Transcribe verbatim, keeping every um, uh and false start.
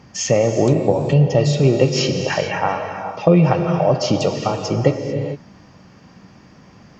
社會和經濟需要的前提下，推行可持續發展的